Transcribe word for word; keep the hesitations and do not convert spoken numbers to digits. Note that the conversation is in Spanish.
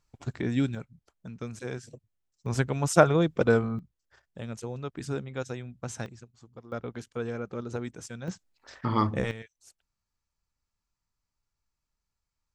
que es Junior. Entonces, no sé cómo salgo y para... En el segundo piso de mi casa hay un pasadizo súper largo que es para llegar a todas las habitaciones. Ajá. Eh,